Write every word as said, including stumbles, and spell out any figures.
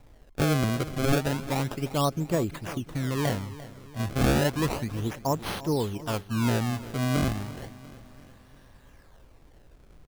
He remembered Will went round to the garden gate to see King Malone, and Will had listened to his odd story of men from men.